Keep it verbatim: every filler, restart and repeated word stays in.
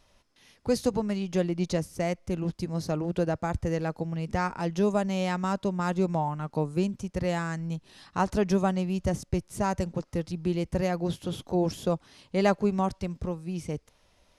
Questo pomeriggio alle diciassette l'ultimo saluto da parte della comunità al giovane e amato Mario Monaco, ventitré anni, altra giovane vita spezzata in quel terribile tre agosto scorso e la cui morte improvvisa e